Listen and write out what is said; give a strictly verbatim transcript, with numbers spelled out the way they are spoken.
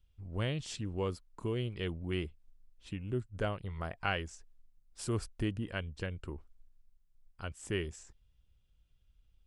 When she was going away, she looked down in my eyes, so steady and gentle, and says,